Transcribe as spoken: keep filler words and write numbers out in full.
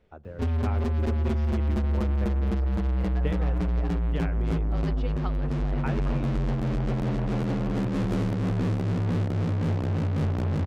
Uh, there in Chicago, because at least you can do one thing. And they had, yeah. yeah, I mean. Oh, the Jay Cutler play. I mean.